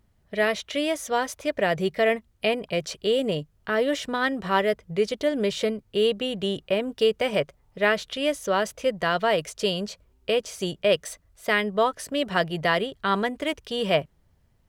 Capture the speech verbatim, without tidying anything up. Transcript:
राष्ट्रीय स्वास्थ्य प्राधिकरण एन एच ए ने Ayushman Bharat digital mission A B D M के तहत राष्ट्रीय स्वास्थ्य दावा exchange H C x sandbox में भागीदारी आमंत्रित की है।